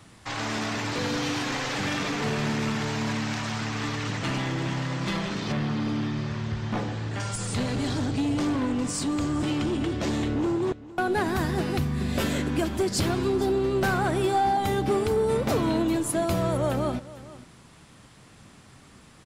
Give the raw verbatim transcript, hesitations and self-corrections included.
새벽이 우는 소리 눈을 떠나 곁에 잠든 너의 얼굴 보면서